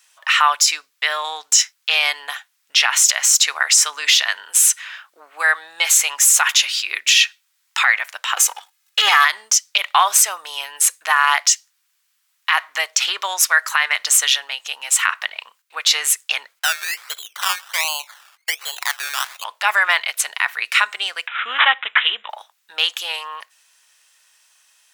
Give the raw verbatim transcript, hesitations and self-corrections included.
how to build in justice to our solutions, we're missing such a huge part of the puzzle. And it also means that at the tables where climate decision-making is happening, which is in every city council, it's in every national government, it's in every company, like, who's at the table making